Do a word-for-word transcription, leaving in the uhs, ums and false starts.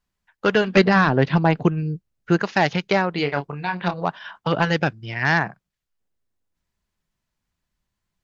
ก็เดินไปด่าเลยทำไมคุณซื้อกาแฟแค่แก้วเดียวคุณนั่งทั้งว่าเอออะไรแบบเนี้ย